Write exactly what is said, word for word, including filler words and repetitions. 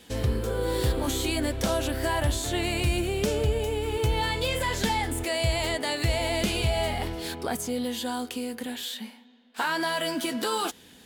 Мужчины тоже хороши, они за женское доверие платили жалкие гроши. А на рынке душ